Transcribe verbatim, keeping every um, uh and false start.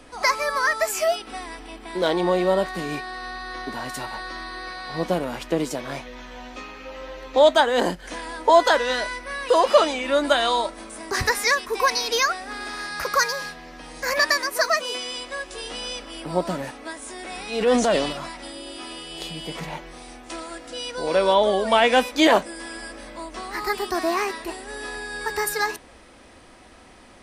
何も言わなくていい。大丈夫。蛍は一人じゃない。蛍、蛍、どこにいるんだよ。私はここにいるよ。ここに、あなたのそばに。蛍、いるんだよな。聞いてくれ。俺はお前が好きだ。あなたと出会えて、私は